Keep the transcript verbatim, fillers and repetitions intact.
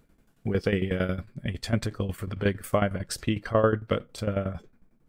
with a uh, a tentacle for the big five X P card, but uh,